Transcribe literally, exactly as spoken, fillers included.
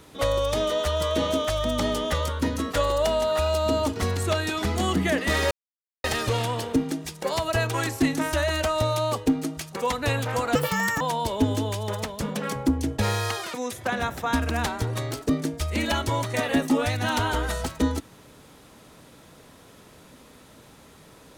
Farra y las mujeres buenas.